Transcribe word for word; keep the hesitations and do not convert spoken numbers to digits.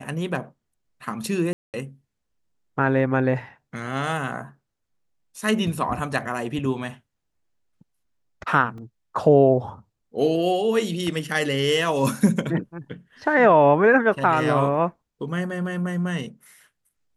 อันนี้แบบถามชื่อเฉยมาเลยมาเลยๆอ่าไส้ดินสอทำจากอะไรพี่รู้ไหมถ่านโค โอ้ยพี่ไม่ใช่แล้ว ใช่หรอไม่ได้ทำ จากใช่แล้วถ่านเหรอไม่ไม่ไม่ไม่ไม่